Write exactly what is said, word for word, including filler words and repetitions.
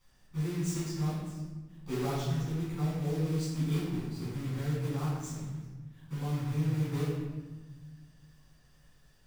Within six months, the Russians had become almost the equals of the American artisans, among whom they were